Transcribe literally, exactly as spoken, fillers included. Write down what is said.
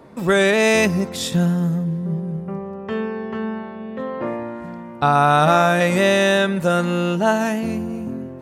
I am the light.